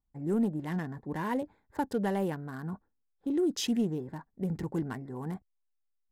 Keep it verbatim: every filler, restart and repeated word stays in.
maglione di lana naturale fatto da lei a mano, e lui ci viveva dentro quel maglione.